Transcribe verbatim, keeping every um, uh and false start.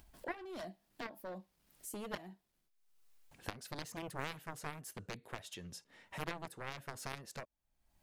or near. Doubtful. See you there. Thanks for listening to I F L Science The Big Questions. Head over to I F L Science dot com